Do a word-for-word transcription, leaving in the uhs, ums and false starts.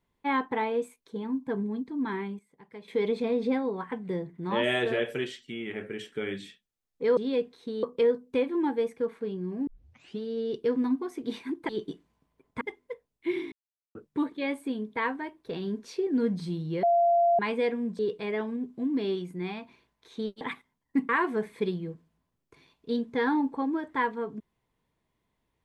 É, a praia esquenta muito mais. A cachoeira já é gelada. É, já Nossa, é fresquinho, refrescante. eu diria que eu teve uma vez que eu fui em um e eu não consegui entrar. E- Porque assim, tava quente no dia, mas era um dia, era um, um mês, né? Que tava frio. Então, como eu tava